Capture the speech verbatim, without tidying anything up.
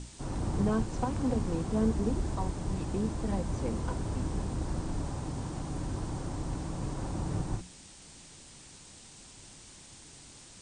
Nach zweihundert Metern links auf die B dreizehn abbiegen.